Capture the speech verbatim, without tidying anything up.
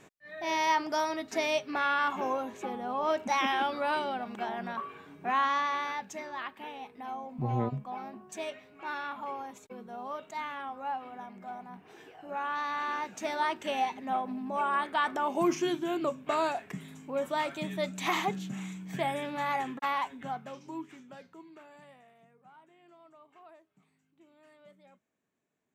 I'm gonna take my horse to the old town road. I'm gonna ride till I can't no more. I'm gonna take my horse to the old town road. I'm gonna ride till I can't no more. I got the horses in the back with like it's attached, standing right in black. Got the bushes like a man.